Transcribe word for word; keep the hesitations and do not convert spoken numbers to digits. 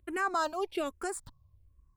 ઘટનામાંનું ચોક્કસ